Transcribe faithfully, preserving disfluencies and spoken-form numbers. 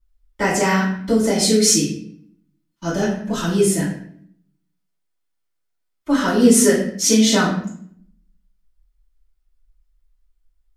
大家都在休息。好的，不好意思。不好意思，先生。